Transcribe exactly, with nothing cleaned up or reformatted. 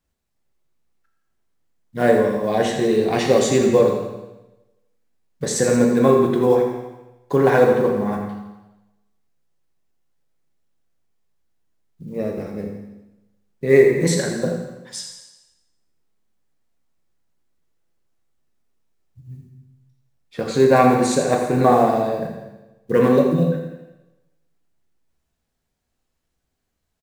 ايوه، وعشري عشري اصيل برضه. بس لما الدماغ بتروح كل حاجه بتروح معاك. يا ده حاجة. ايه، اسال بقى اسأل. شخصيه احمد السقا في فيلم آه، ابراهيم الابيض.